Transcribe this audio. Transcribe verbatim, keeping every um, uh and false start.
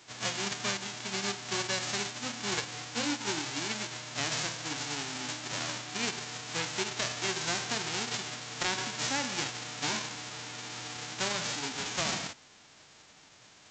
alguns estão adquirindo toda essa estrutura. Inclusive, essa cozinha industrial aqui foi feita exatamente para pizzaria, tá? Então assim, pessoal,